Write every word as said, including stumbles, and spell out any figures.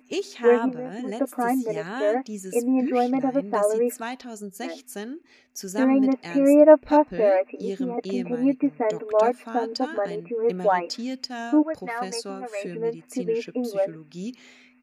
Ich habe letztes Jahr dieses Büchlein, das sie zweitausendsechzehn zusammen mit Ernst Pöppel, ihrem ehemaligen Doktorvater, ein emeritierter Professor für medizinische Psychologie,